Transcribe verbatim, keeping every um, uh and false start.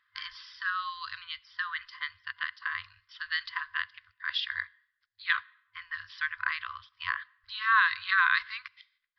is so, I mean, it's so intense at that time. So then to have that type of pressure. Yeah. And those sort of idols, yeah. Yeah, yeah. I think